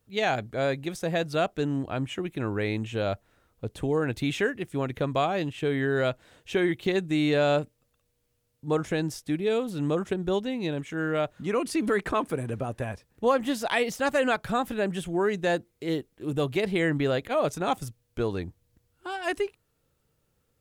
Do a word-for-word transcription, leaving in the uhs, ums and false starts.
yeah, uh, give us a heads up, and I'm sure we can arrange uh, a tour and a T-shirt if you want to come by and show your uh, show your kid the uh, Motor Trend Studios and Motor Trend building. And I'm sure uh, you don't seem very confident about that. Well, I'm just I, it's not that I'm not confident. I'm just worried that it they'll get here and be like, oh, it's an office building. Uh, I think